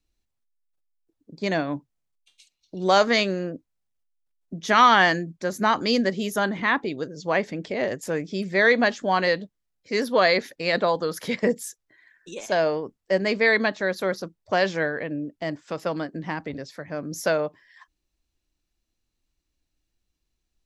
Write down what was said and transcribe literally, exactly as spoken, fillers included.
you know, loving John does not mean that he's unhappy with his wife and kids. So he very much wanted his wife and all those kids. Yeah. So, and they very much are a source of pleasure and, and fulfillment and happiness for him. So